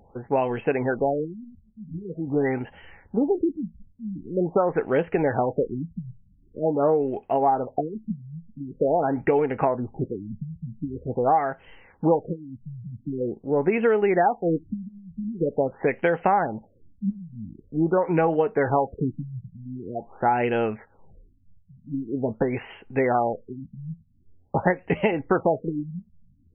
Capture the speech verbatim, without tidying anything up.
while we're sitting here going, James, moving people themselves at risk and their health at risk. I know a lot of people, I'm going to call these people what they are, will well, these are elite athletes, get that sick, they're fine. You don't know what their health can be outside of the base they are. But in professional,